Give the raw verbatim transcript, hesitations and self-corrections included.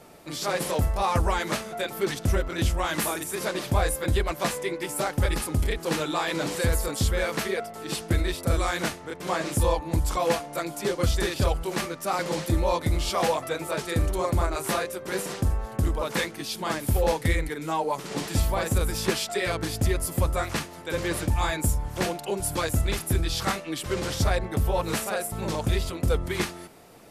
Scheiß auf paar Reime, denn für dich triple ich Rhyme, weil ich sicher nicht weiß, wenn jemand was gegen dich sagt, werde ich zum Pit ohne Leine. Selbst wenn's schwer wird, ich bin nicht alleine mit meinen Sorgen und Trauer. Dank dir überstehe ich auch dunkle Tage und die morgigen Schauer. Denn seitdem du an meiner Seite bist, überdenke ich mein Vorgehen genauer. Und ich weiß, dass ich hier stehe, hab ich dir zu verdanken, denn wir sind eins und uns weist nichts in die Schranken. Ich bin bescheiden geworden, es heißt nur noch ich und der Beat.